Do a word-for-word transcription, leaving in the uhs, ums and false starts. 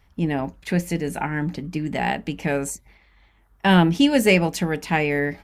you know, twisted his arm to do that, because um, he was able to retire